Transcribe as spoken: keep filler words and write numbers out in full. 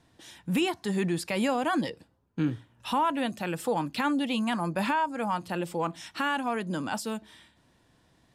Vet du hur du ska göra nu? Mm. Har du en telefon? Kan du ringa någon? Behöver du ha en telefon? Här har du ett nummer. Alltså,